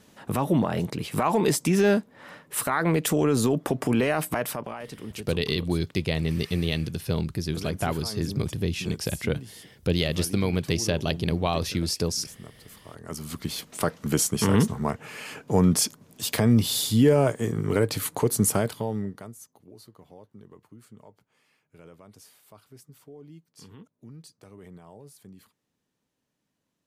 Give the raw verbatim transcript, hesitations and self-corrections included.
Warum eigentlich? Warum ist diese Fragenmethode so populär, weit verbreitet? Und but it, it worked again in the in the end of the film because it was like that was his motivation, et cetera. But yeah, just the moment they said, like, you know, while she was still. Also wirklich Faktenwissen, ich sag's mhm. nochmal. Und ich kann hier in einem relativ kurzen Zeitraum ganz große Kohorten überprüfen, ob relevantes Fachwissen vorliegt mhm. und darüber hinaus, wenn die